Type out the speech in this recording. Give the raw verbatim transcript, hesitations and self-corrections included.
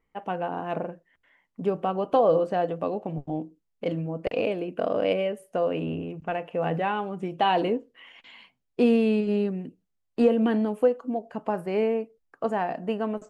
a pagar, yo pago todo, o sea, yo pago como el motel y todo esto y para que vayamos y tales. Y, y el man no fue como capaz de, o sea, digamos